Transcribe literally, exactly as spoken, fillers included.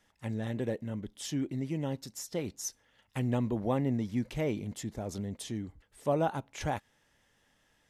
and landed at number two in the United States and number one in the U K in two thousand two. Follow Up Track